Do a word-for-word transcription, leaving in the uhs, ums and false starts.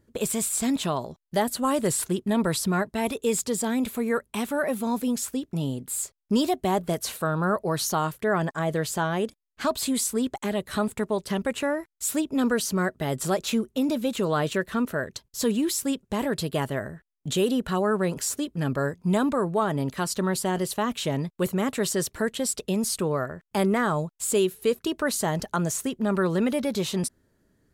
It's essential. That's why the Sleep Number Smart Bed is designed for your ever-evolving sleep needs. Need a bed that's firmer or softer on either side? Helps you sleep at a comfortable temperature? Sleep Number Smart Beds let you individualize your comfort, so you sleep better together. J D Power ranks Sleep Number number one in customer satisfaction with mattresses purchased in-store. And now, save fifty percent on the Sleep Number Limited Editions.